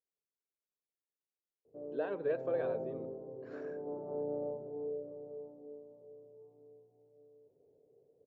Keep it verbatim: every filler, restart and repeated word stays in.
لأ، أنا كنت جاي أتفرّج على هزيمة.